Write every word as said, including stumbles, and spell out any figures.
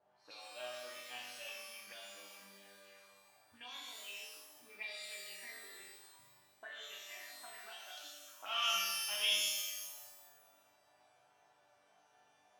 So that's what you kind of said when you got going there. Normally, you guys are different, but you're just there. Tell me about that. Um, I mean,